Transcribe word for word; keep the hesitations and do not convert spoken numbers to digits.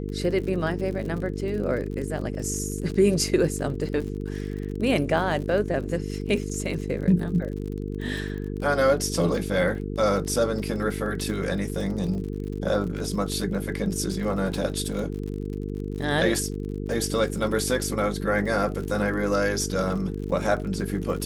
Should it be my favorite number two, or is that like a being too assumptive? Me and God both have the same favorite number. No, no, it's totally fair. Uh, seven can refer to anything and have as much significance as you want to attach to it. Uh, I used I used to like the number six when I was growing up, but then I realized um, what happens if you put